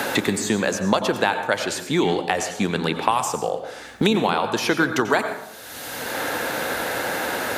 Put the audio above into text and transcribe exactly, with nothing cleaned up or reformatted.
to consume as much of that precious fuel as humanly possible. Meanwhile, the sugar direct